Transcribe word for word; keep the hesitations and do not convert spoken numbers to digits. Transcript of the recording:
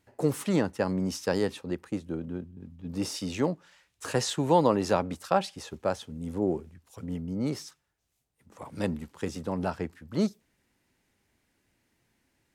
conflits interministériels sur des prises de, de, de décision, très souvent dans les arbitrages qui se passent au niveau du Premier ministre, voire même du Président de la République,